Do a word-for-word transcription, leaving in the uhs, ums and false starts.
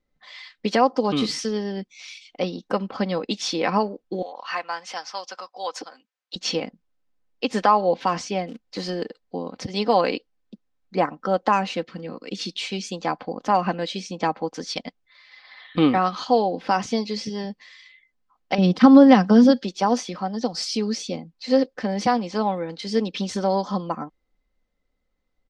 比较多就嗯是诶跟朋友一起，然后我还蛮享受这个过程。以前一直到我发现，就是我曾经跟我一两个大学朋友一起去新加坡，在我还没有去新加坡之前，嗯然后发现就是，诶，他们两个是比较喜欢那种休闲，就是可能像你这种人，就是你平时都很忙。